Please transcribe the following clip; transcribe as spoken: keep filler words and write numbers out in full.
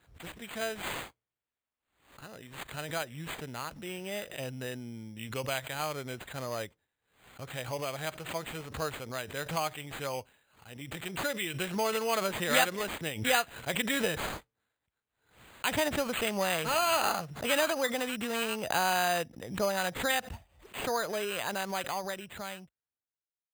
just because, I don't know, you just kind of got used to not being it, and then you go back out, and it's kind of like, okay, hold on, I have to function as a person, right? They're talking, so I need to contribute. There's more than one of us here, yep. right? I'm listening. Yep. I can do this. I kind of feel the same way. Ah! Like, I know that we're going to be doing, uh, going on a trip shortly, and I'm, like, already trying